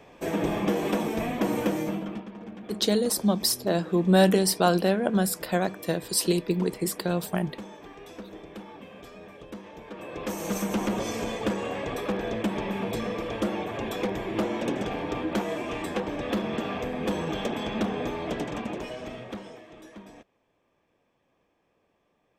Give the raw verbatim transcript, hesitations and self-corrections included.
The jealous mobster who murders Valderrama's character for sleeping with his girlfriend.